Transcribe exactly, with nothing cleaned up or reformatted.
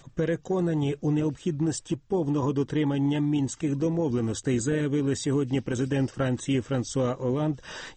Переконані у необхідності повного дотримання Мінських домовленостей, заявили сьогодні президент Франції Франсуа Оланд